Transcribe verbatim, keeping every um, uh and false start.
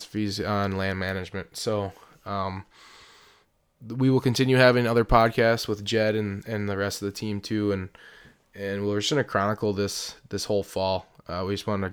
philosophies on land management. So um, we will continue having other podcasts with Jed and, and the rest of the team too, and and we're just gonna chronicle this this whole fall. Uh, we just want to